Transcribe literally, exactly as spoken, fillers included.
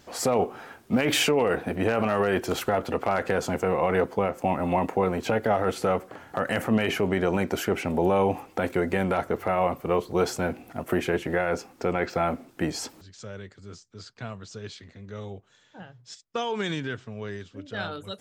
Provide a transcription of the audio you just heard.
So make sure, if you haven't already, to subscribe to the podcast on your favorite audio platform. And more importantly, check out her stuff. Her information will be in the link description below. Thank you again, Doctor Powell. And for those listening, I appreciate you guys. Until next time, peace. I was excited because this, this conversation can go huh. so many different ways. Which I,